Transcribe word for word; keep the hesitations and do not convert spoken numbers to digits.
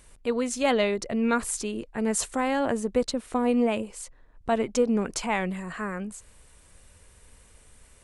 It was yellowed and musty and as frail as a bit of fine lace, but it did not tear in her hands.